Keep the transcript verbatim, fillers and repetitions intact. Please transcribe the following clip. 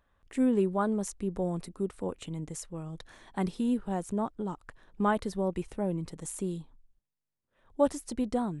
Truly one must be born to good fortune in this world, and he who has not luck might as well be thrown into the sea. What is to be done?